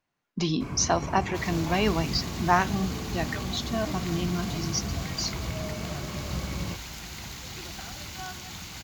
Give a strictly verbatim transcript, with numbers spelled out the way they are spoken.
Die South African Railways waren der größte Abnehmer dieses Tickets.